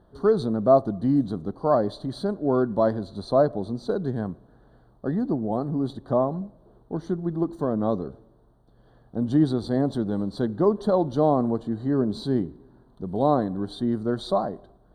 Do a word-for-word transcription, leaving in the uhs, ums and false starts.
prison about the deeds of the Christ, he sent word by his disciples and said to him, "Are you the one who is to come, or should we look for another?" And Jesus answered them and said, "Go tell John what you hear and see. The blind receive their sight,